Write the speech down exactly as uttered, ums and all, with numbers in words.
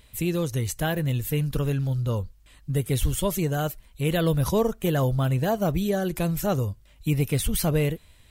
convencidos de estar en el centro del mundo, de que su sociedad era lo mejor que la humanidad había alcanzado y de que su saber